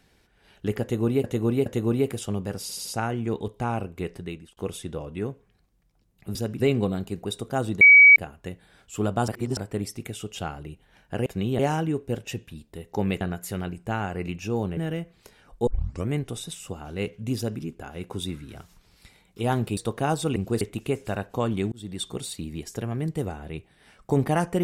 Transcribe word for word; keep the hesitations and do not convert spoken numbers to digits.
Le categorie, categorie, categorie che sono bersaglio o target dei discorsi d'odio vengono anche in questo caso identificate sulla base di caratteristiche sociali, reali o percepite, come nazionalità, religione, genere, orientamento sessuale, disabilità e così via. E anche in questo caso in questa etichetta raccoglie usi discorsivi estremamente vari, con caratteri